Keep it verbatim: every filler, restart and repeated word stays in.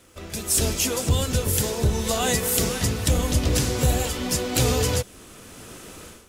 It's such a wonderful life.